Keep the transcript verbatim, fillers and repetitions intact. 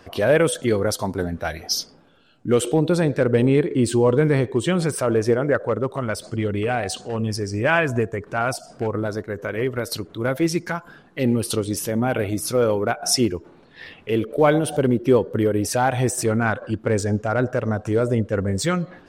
parqueaderos y obras complementarias. Los puntos a intervenir y su orden de ejecución se establecieron de acuerdo con las prioridades o necesidades detectadas por la Secretaría de Infraestructura Física en nuestro sistema de registro de obra Ciro, el cual nos permitió priorizar, gestionar y presentar alternativas de intervención